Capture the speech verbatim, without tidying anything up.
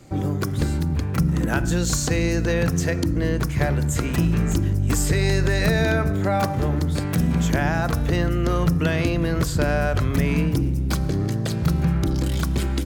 And I just say they're technicalities. You say they're problems. Try to pin the blame inside of me.